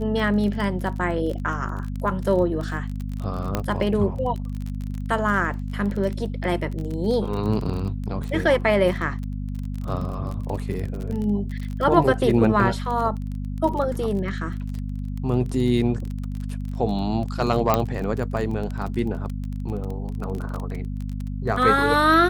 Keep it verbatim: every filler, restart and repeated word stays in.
เมียมีแพลนจะไปอ่ากวางโจวอยู่ค่ะอ๋อจะไปดูพวกตลาดทำธุรกิจอะไรแบบนี้อืมอืมโอเคไม่เคยไปเลยค่ะอ๋อโอเคเอออืมแล้วปกติคุณวาชอบพวกเมืองจีนไหมคะเมืองจีนผมกำลังวางแผนว่าจะไปเมืองฮาร์บินนะครับเมืองหนาวๆอะไรอยากไปดู